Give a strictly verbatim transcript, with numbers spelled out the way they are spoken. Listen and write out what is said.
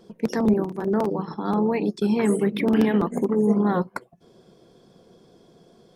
Peter Muyovano wahawe igihembo cy'umunyamakuru w'umwaka